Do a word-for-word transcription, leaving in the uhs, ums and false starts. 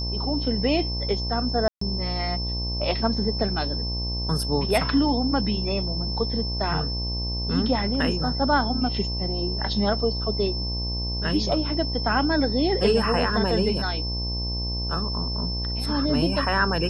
يكون في البيت الساعه مثلا خمسة ستة المغرب، مظبوط، صح. بياكلوا هم بيناموا من كتر التعب، مم. يجي عليهم الساعه ايوه سبعة هم في السراير عشان يعرفوا يصحوا تاني. مفيش اي ايوه حاجه بتتعمل غير هي اللي هو حياة ساتردي عملية. نايت. اه اه اه حاجه صح، عمليه ما هي جدا. حياة عملية.